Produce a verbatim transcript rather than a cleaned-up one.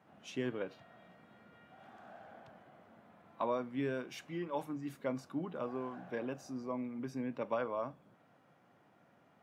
Schielbrett. Aber wir spielen offensiv ganz gut, also wer letzte Saison ein bisschen mit dabei war,